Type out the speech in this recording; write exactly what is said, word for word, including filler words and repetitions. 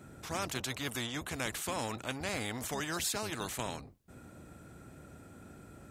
Prompted to give the Uconnect phone a name for your cellular phone.